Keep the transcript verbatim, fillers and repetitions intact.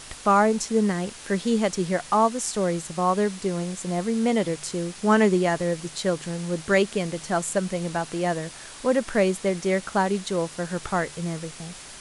far into the night, for he had to hear all the stories of all their doings, and every minute or two one or the other of the children would break in to tell something about the other, or to praise their dear Cloudy Jewel for her part in everything.